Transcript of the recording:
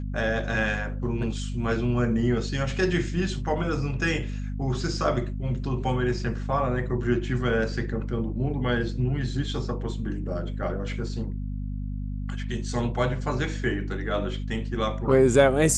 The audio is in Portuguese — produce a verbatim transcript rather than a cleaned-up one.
é, é, por uns mais um aninho, assim. Eu acho que é difícil, o Palmeiras não tem... Você sabe que, como todo palmeirense sempre fala, né, que o objetivo é ser campeão do mundo, mas não existe essa possibilidade, cara. Eu acho que, assim, acho que a gente só não pode fazer feio, tá ligado? Acho que tem que ir lá pro... Pois é, mas